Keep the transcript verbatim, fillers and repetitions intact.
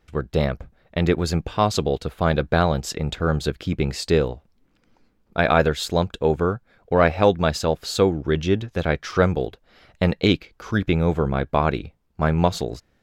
were damp, and it was impossible to find a balance in terms of keeping still. I either slumped over, or I held myself so rigid that I trembled, an ache creeping over my body, my muscles,